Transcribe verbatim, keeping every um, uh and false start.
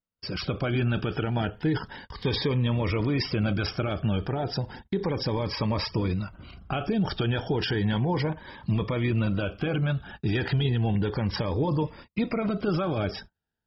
што павінны падтрымаць тых, хто сёння можа выйсці на бесстратную працу і працаваць самастойна. А тым, хто не хоча і не можа, мы павінны даць тэрмін як мінімум да канца году і прыватызаваць